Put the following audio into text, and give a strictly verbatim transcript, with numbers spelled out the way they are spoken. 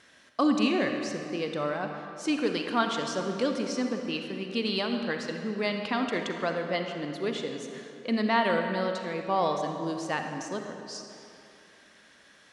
"Oh dear," said Theodora, secretly conscious of a guilty sympathy for the giddy young person who ran counter to Brother Benjamin's wishes in the matter of military balls and blue satin slippers.